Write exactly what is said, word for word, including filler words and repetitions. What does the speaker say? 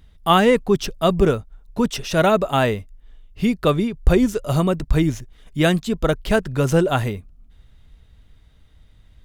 आये कुछ अब्र कुछ शराब आये ही कवी फैज अहमद फैज यांची प्रख्यात गझल आहे.